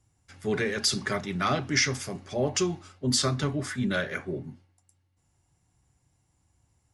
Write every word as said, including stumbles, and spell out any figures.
wurde er zum Kardinalbischof von Porto und Santa Rufina erhoben.